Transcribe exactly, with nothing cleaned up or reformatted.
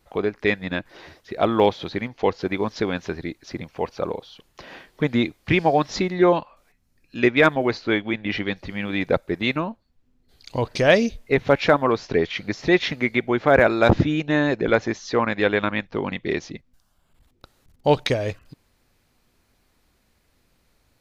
del tendine all'osso si rinforza e di conseguenza si, si rinforza l'osso. Quindi, primo consiglio, leviamo questo quindici venti minuti di tappetino. Ok. E facciamo lo stretching. Stretching che puoi fare alla fine della sessione di allenamento con i pesi. Ok.